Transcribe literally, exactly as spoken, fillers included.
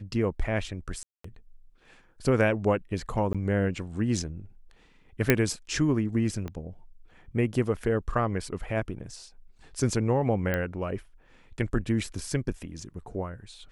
ideal passion pursued, so that what is called a marriage of reason, if it is truly reasonable, may give a fair promise of happiness, since a normal married life can produce the sympathies it requires.